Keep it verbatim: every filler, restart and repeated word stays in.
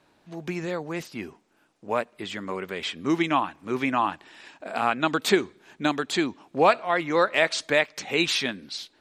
will be there with you. What is your motivation? Moving on, moving on. Uh, number two, number two, what are your expectations?